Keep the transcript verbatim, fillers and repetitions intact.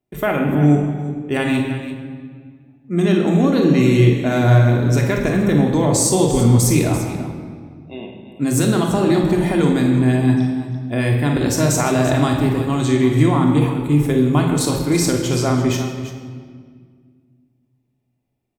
فعلًا هو يعني من الأمور اللي آه ذكرتها أنت موضوع الصوت والموسيقى. نزلنا مقال اليوم كتير حلو من آه كان بالأساس على إم آي تي Technology Review عم بيحكوا كيف المايكروسوفت ريسيرشرز عم بيشتغلوا